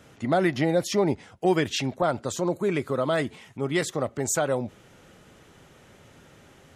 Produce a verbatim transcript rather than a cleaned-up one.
Ma le generazioni over cinquanta sono quelle che oramai non riescono a pensare a un